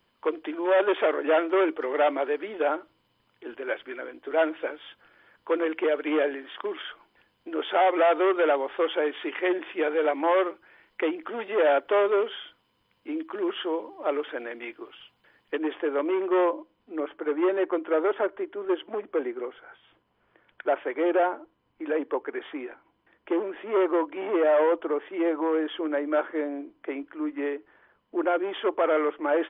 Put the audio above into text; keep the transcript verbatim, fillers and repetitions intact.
continúa desarrollando el programa de vida, el de las bienaventuranzas, con el que abría el discurso. Nos ha hablado de la gozosa exigencia del amor que incluye a todos, incluso a los enemigos. En este domingo nos previene contra dos actitudes muy peligrosas, la ceguera y la hipocresía. Que un ciego guíe a otro ciego es una imagen que incluye un aviso para los maestros